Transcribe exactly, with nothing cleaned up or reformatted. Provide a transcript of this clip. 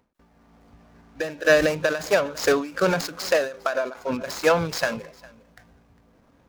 Dentro de la instalación se ubica una subsede para la Fundación Mi Sangre.